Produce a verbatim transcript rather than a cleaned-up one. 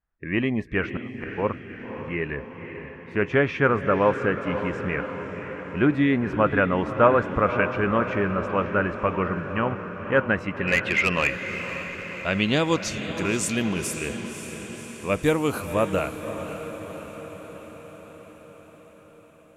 Вели неспешный хор, ели. Все чаще раздавался тихий смех. Люди, несмотря на усталость прошедшей ночи, наслаждались погожим днем и относительной тишиной. А меня вот грызли мысли. Во-первых, вода.